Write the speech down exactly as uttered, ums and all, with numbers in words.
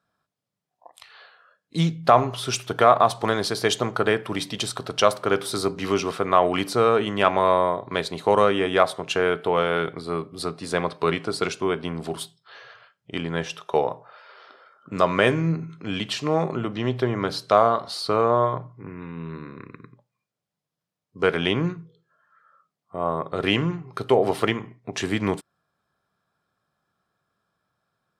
И там също така, аз поне не се сещам къде е туристическата част, където се забиваш в една улица и няма местни хора и е ясно, че то е за, за ти вземат парите срещу един вурст или нещо такова. На мен лично любимите ми места са м- Берлин, а, Рим, като в Рим очевидно